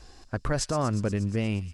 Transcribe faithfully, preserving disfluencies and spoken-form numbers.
I pressed on, but in vain.